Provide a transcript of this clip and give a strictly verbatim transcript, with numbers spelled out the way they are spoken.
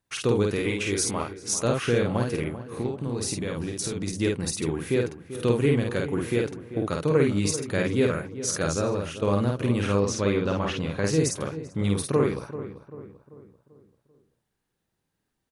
что в этой речи Эсма, ставшая матерью, хлопнула себя в лицо бездетностью Ульфет, в то время как Ульфет, у которой есть карьера, сказала, что она принижала свое домашнее хозяйство, не устроила.